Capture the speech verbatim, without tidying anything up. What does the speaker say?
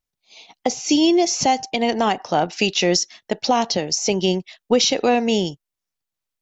A scene set in a nightclub features the Platters singing "Wish It Were Me".